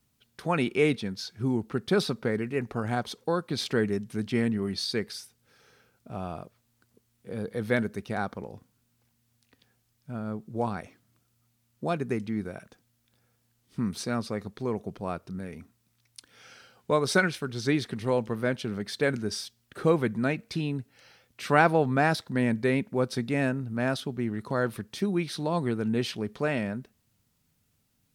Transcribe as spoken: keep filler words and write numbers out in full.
twenty agents who participated and perhaps orchestrated the January sixth uh, event at the Capitol. Uh, why? Why did they do that? Hmm, sounds like a political plot to me. Well, the Centers for Disease Control and Prevention have extended this COVID nineteen travel mask mandate once again. Masks will be required for two weeks longer than initially planned.